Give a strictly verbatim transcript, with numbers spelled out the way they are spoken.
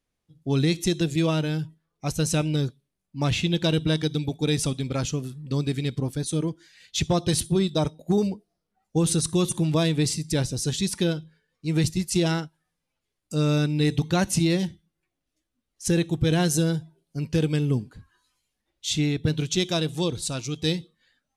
o lecție de vioară, asta înseamnă mașină care pleacă din București sau din Brașov, de unde vine profesorul, și poate spui, dar cum o să scoți cumva investiția asta? Să știți că investiția în educație se recuperează în termen lung. Și pentru cei care vor să ajute,